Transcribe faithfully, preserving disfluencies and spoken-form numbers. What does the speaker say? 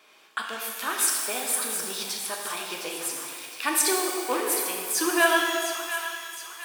Aber fast wärst du nicht dabei gewesen. Kannst du uns, den Zuhörern,